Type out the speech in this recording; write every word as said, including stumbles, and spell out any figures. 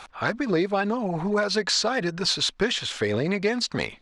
I believe I know who has excited the suspicious feeling against me.